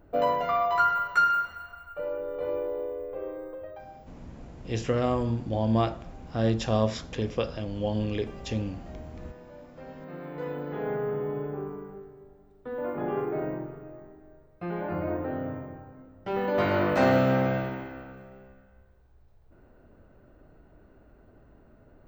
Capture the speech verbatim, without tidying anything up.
Isadhora Mohamed, Hugh Charles Clifford and Wong Lip Chin.